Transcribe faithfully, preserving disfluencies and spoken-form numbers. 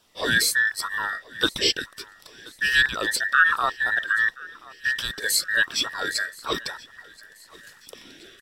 Heißen weggesteckt. Wir als Bürger, wie geht es möglicherweise weiter?